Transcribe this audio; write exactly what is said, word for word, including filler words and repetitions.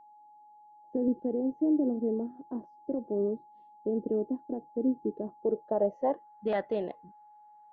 Se diferencian de los demás artrópodos, entre otras características, por carecer de antenas.